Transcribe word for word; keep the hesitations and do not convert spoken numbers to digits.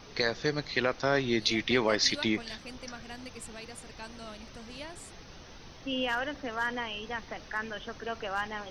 Cafe में खेला था ये G T A Y city. ¿Con la gente más grande que se va a ir acercando en estos días? Sí, ahora se van a ir acercando, yo creo que van a